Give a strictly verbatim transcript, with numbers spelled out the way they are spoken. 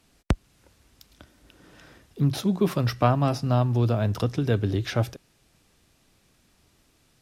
Im Zuge von Sparmaßnahmen wurde ein Drittel der Belegschaft